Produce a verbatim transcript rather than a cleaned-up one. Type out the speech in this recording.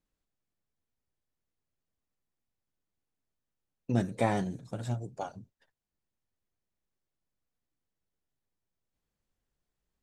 เหมือนกันค่อนข้างผูกพัน